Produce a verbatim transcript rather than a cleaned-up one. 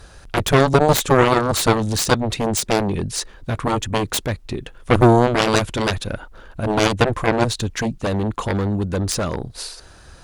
I told them the story also of the seventeen Spaniards that were to be expected, for whom I left a letter, and made them promise to treat them in common with themselves.